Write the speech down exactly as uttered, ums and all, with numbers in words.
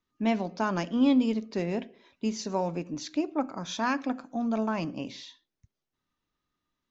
Men wol ta nei ien direkteur dy't sawol wittenskiplik as saaklik ûnderlein is.